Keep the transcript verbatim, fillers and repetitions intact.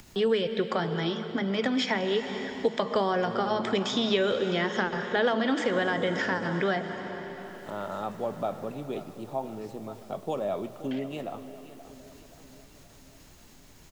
เวทดูก่อนไหมมันไม่ต้องใช้อุปกรณ์แล้วก็พื้นที่เยอะอย่างเงี้ยค่ะแล้วเราไม่ต้องเสียเวลาเดินทางด้วยอ่าบทแบบบอดี้เวทอยู่ที่ห้องเลยใช่ไหมครับพวกอะไรอ่ะวิดพื้นอย่างเงี้ยเหรอ